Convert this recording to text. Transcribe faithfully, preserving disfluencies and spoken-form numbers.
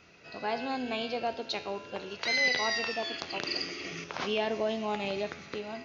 तो गाइस मैं नई जगह तो चेकआउट कर ली, चलो एक और जगह जाकर चेकआउट कर लेते हैं। We are going on area fifty one.